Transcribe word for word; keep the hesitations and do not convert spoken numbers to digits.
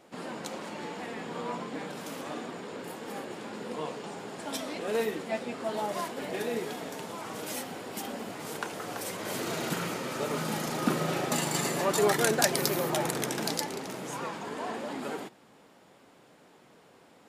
Tengok kan tak kita tengok baik.